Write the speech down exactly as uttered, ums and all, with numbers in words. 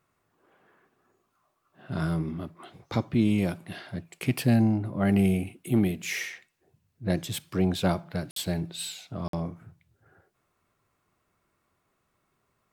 um, a puppy, a, a kitten, or any image that just brings up that sense of